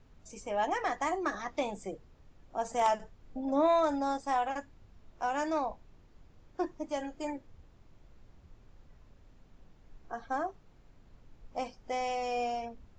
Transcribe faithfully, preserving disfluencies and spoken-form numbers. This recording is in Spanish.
Si se van a matar, mátense. O sea, no, no, o sea, ahora, ahora no, ya no tiene, ajá, este,